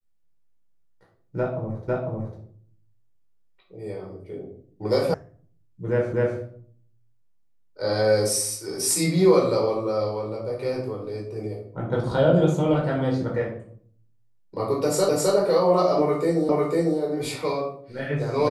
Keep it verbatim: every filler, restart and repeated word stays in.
لا برضه، لا برضه. ايه يا عم كده؟ مدافع. مدافع مدافع. آه س- سي بي ولا ولا ولا باكات ولا ايه الدنيا؟ انت بتخيرني بس اقول لك يا عم ماشي باكات. ما كنت هسأل- هسألك اه لا مرتين مرتين يعني مش حوار. يعني ماشي. هو